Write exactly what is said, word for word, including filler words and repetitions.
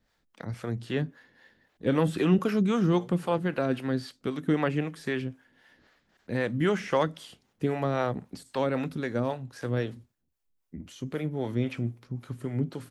A franquia. Eu não, eu nunca joguei o jogo, pra falar a verdade, mas pelo que eu imagino que seja. É, BioShock tem uma história muito legal, que você vai super envolvente, um, que eu fui muito